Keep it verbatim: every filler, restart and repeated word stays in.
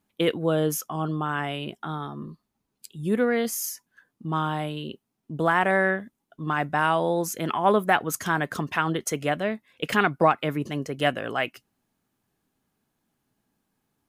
It was on my um, uterus, my bladder, my bowels, and all of that was kind of compounded together. It kind of brought everything together. Like,